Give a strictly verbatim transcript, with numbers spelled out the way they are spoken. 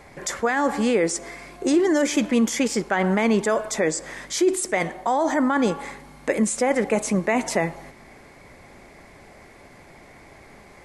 twelve years, even though she'd been treated by many doctors, she'd spent all her money, but instead of getting better,